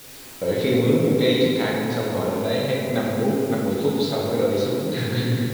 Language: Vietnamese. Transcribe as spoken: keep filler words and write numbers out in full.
Rồi khi mướn một cái chiếc thang xong rồi đấy hết năm phút năm mươi phút xong mới rồi đi xuống.